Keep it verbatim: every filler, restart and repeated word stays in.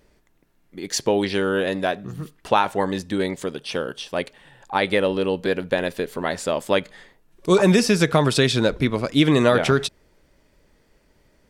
exposure and that mm-hmm. platform is doing for the church. Like I get a little bit of benefit for myself. Like, well, and this is a conversation that people, even in our yeah. church,